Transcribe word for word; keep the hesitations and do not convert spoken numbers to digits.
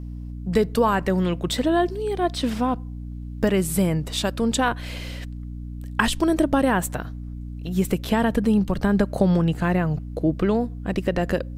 de toate unul cu celălalt, nu era ceva prezent. Și atunci aș pune întrebarea asta. Este chiar atât de importantă comunicarea în cuplu? Adică dacă